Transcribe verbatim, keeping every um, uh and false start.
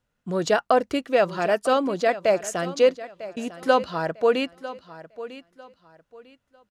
म्हज्या अर्थीक वेव्हाराचो म्हज्या टॅक्सांचेर इतलो भार पडीत